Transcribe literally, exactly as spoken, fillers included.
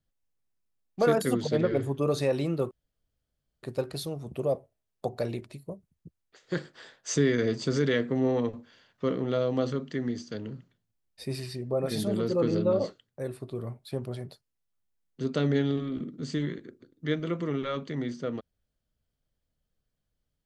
Bueno, Sí, te esto suponiendo que el gustaría. futuro sea lindo. ¿Qué tal que es un futuro apocalíptico? Sí, de hecho sería como por un lado más optimista, ¿no? Sí, sí, sí. Bueno, si es un Viendo las futuro cosas más. lindo, el futuro, cien por ciento. Yo también, sí, viéndolo por un lado optimista,